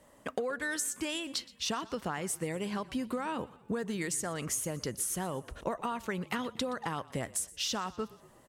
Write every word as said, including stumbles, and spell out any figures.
Order stage. Shopify's there to help you grow. Whether you're selling scented soap or offering outdoor outfits, Shopify